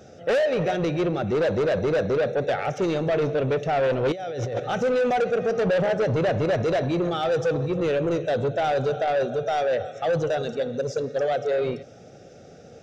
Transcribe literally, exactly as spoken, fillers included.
એવી ગાંડીગીરમાં ધીરે ધીરે ધીરે ધીરે પોતે હાથીની અંબાડી ઉપર બેઠા આવે અને વહી આવે છે. હાથીની અંબાડી ઉપર પોતે બેઠા છે, ધીરે ધીરે ધીરે ગીરમાં આવે છે, ગીરની રમણીતા જોતા આવે જોતા આવે જોતા આવે સાવજડાને ક્યાંક દર્શન કરવા છે એવી